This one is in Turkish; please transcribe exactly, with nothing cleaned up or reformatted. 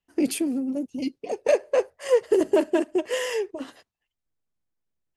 Hiç umurumda değil.